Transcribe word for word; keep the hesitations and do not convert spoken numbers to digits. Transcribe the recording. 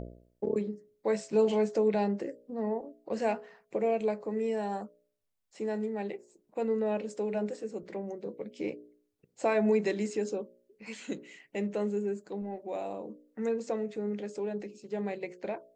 Uy, pues los restaurantes, ¿no? O sea, probar la comida sin animales. Cuando uno va a restaurantes es otro mundo porque sabe muy delicioso. Entonces es como, wow. Me gusta mucho un restaurante que se llama Electra.